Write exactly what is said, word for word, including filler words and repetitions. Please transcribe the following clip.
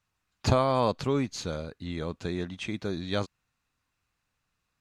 Ta, o trójce i o tej elicie i to ja